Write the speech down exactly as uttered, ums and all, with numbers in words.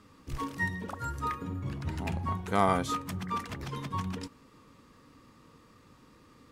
Oh my gosh.